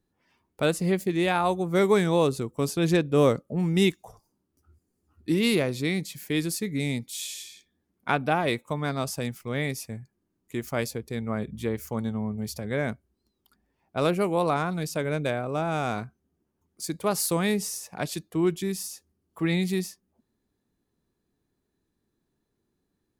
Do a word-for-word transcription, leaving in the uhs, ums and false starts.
para se referir a algo vergonhoso, constrangedor, um mico. E a gente fez o seguinte, a Dai, como é a nossa influencer, que faz sorteio de iPhone no, no Instagram, ela jogou lá no Instagram dela situações, atitudes, cringes